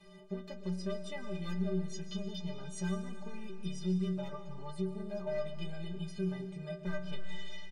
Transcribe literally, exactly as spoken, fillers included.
Puta posvećujemo jednom nesvakidašnjem ansamblu koji izvodi baroknu muziku na originalnim instrumentima epohe.